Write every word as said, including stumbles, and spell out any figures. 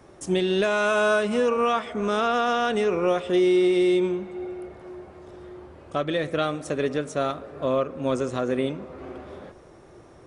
بسم الله الرحمن الرحيم। काबिल एहतराम सदर जलसा और मुअज़्ज़ज़ हाज़रीन,